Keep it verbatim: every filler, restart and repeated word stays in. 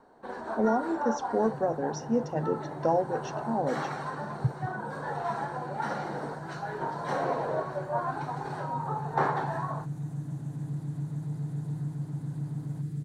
Along with his four brothers, he attended Dulwich College.